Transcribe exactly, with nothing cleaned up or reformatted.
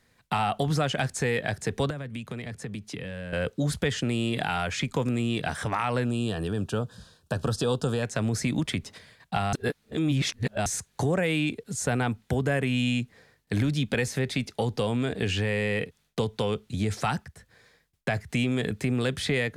A obzvlášť, ak chce, ak chce podávať výkony, ak chce byť e, úspešný a šikovný a chválený a neviem čo, tak proste o to viac sa musí učiť. A, a skorej sa nám podarí ľudí presvedčiť o tom, že toto je fakt, tak tým, tým lepšie